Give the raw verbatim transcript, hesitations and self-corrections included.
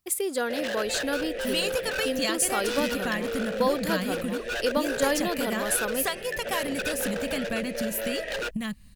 ସେ ଜଣେ ବୈଷ୍ଣବୀ ଥିଲେ, କିନ୍ତୁ ଶୈବ ଧର୍ମ, ବୌଦ୍ଧ ଧର୍ମ ଏବଂ ଜୈନ ଧର୍ମ ସମେତ